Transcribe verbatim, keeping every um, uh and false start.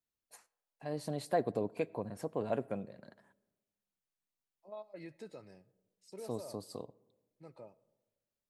最初にしたいことを結構ね、外で歩くんだよね。ああ、言ってたね。それはさ、そうそうそなんか、